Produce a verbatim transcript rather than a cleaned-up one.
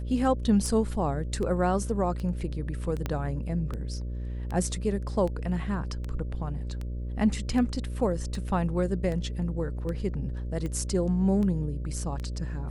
He helped him so far to arouse the rocking figure before the dying embers, as to get a cloak and a hat put upon it, and to tempt it forth to find where the bench and work were hidden that it still moaningly besought to have.